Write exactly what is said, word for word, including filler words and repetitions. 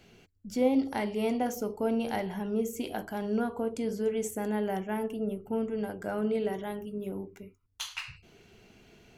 Jane alienda sokoni Alhamisi akanunua koti zuri sana la rangi nyekundu na gauni la rangi nyeupe.